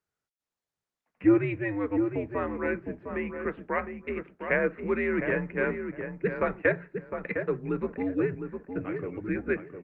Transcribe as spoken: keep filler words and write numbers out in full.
Good evening, Liverpool fan Reds. It's me, Chris Bratt. It's Kev. We're here again, Kev. This time, Kev, it's a Liverpool win. Tonight, what is it?